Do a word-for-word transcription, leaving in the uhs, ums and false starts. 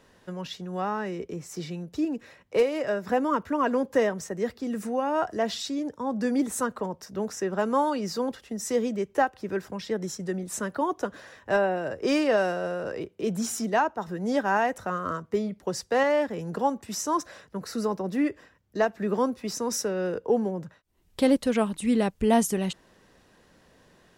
chinois et, et Xi Jinping est euh, vraiment un plan à long terme, c'est-à-dire qu'ils voient la Chine en deux mille cinquante. Donc c'est vraiment, ils ont toute une série d'étapes qu'ils veulent franchir d'ici deux mille cinquante euh, et, euh, et, et d'ici là parvenir à être un, un pays prospère et une grande puissance, donc sous-entendu la plus grande puissance euh, au monde. Quelle est aujourd'hui la place de la Chine ?